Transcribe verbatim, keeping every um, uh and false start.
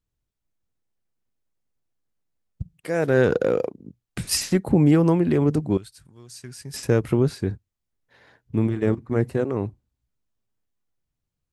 Cara, eh, se comi, eu não me lembro do gosto. Vou ser sincero pra você. Não me lembro como é que é, não.